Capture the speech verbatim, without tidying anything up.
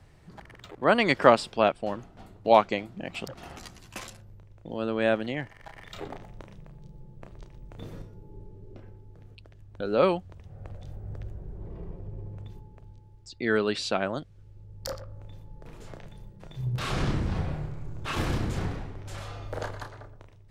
Running across the platform. Walking, actually. What do we have in here? Hello? It's eerily silent.